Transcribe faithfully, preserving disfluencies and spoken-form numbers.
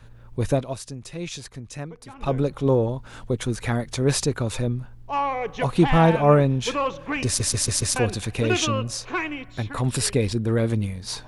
with that ostentatious contempt of public law which was characteristic of him, occupied Orange, dismantled fortifications, and confiscated the revenues.